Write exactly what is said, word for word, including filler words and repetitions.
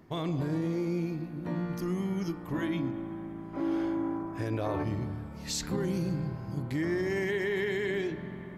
My name through the cream, and I'll hear you scream again.